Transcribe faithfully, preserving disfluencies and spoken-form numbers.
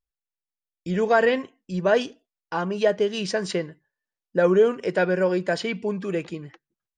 Hirugarren ibai-amillategi izan zen, laurehun eta berrogeita sei punturekin.